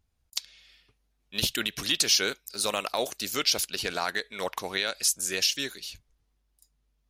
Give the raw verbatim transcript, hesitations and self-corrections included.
Nicht nur die politische, sondern auch die wirtschaftliche Lage in Nordkorea ist sehr schwierig.